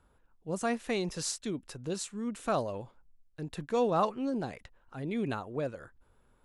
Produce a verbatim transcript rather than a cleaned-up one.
Was I fain to stoop to this rude fellow, and to go out in the night, I knew not whither?